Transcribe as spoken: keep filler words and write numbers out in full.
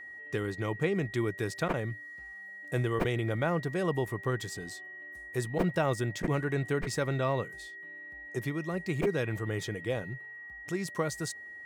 There is no payment due at this time, and the remaining amount available for purchases is one thousand two hundred thirty-seven dollars. If you would like to hear that information again, please press the